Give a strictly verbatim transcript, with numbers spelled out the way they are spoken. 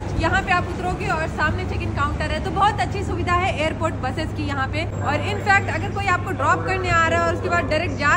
यहाँ पे आप उतरोगे और सामने चेक इन काउंटर है, तो बहुत अच्छी सुविधा है एयरपोर्ट बसेस की यहाँ पे। और इनफैक्ट अगर कोई आपको ड्रॉप करने आ रहा है और उसके बाद डायरेक्ट जा